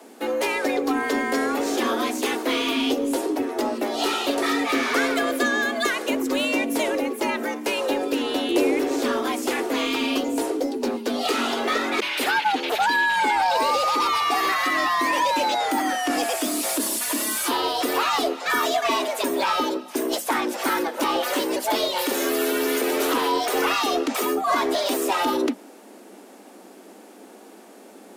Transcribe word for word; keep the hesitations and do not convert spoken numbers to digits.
What do you say?